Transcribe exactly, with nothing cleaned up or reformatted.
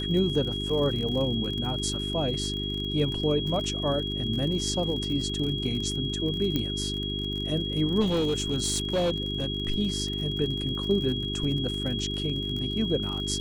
knew that authority alone would not suffice, he employed much art and many subtleties to engage them to obedience, and a rumor which was spread that peace had been concluded between the French king and the Huguenots